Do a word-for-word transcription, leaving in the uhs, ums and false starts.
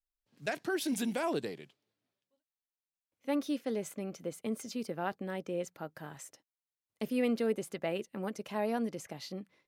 that person's invalidated. Thank you for listening to this Institute of Art and Ideas podcast. If you enjoyed this debate and want to carry on the discussion,